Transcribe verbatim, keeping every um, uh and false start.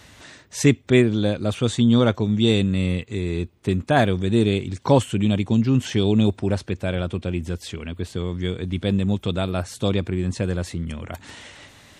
Se per la sua signora conviene eh, tentare o vedere il costo di una ricongiunzione oppure aspettare la totalizzazione. Questo ovvio dipende molto dalla storia previdenziale della signora.